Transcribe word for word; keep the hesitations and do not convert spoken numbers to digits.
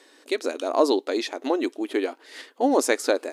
Képzeld el, azóta is, hát mondjuk úgy, hogy a homoszexualitás